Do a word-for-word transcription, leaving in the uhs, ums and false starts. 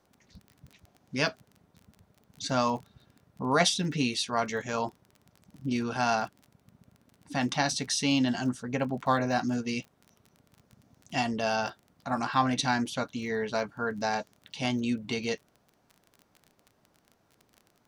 Yep. So, rest in peace, Roger Hill. You, uh, fantastic scene, an unforgettable part of that movie. And, uh, I don't know how many times throughout the years I've heard that, "Can you dig it?"